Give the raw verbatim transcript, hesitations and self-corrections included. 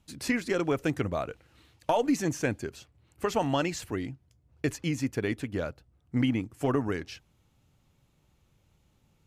here's the other way of thinking about it. All these incentives, first of all, money's free. It's easy today to get, meaning for the rich.